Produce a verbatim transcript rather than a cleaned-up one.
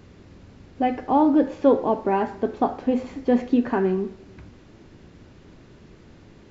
like all good soap operas the plot twists just keep coming